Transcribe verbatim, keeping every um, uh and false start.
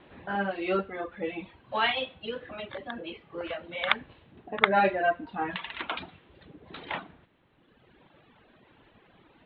Uh, you look real pretty. Why you coming to Sunday school, young man? I forgot to get up in time.